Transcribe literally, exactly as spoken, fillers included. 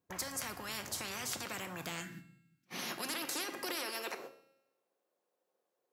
안전사고에 주의하시기 바랍니다. 오늘은 기압골의 영향을